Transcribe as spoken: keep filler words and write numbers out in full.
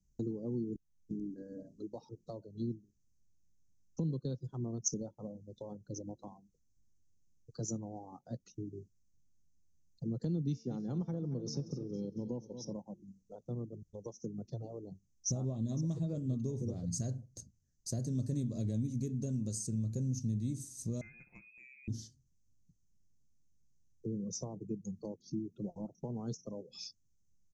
حلو قوي، وال- والبحر بتاعه جميل. فندق كده فيه حمامات سباحة بقى ومطاعم، كذا مطعم وكذا نوع أكل. المكان نضيف يعني. أهم حاجة لما بسافر نظافة، بصراحة بهتم بنظافة المكان أوي، لأن ساعات طبعا اهم بسافر حاجه أماكن النظافه، كده يعني ساعات ساعات المكان يبقى جميل جدا بس المكان مش نضيف. بيبقى صعب جدا تقعد فيه وتبقى قرفان وعايز تروح.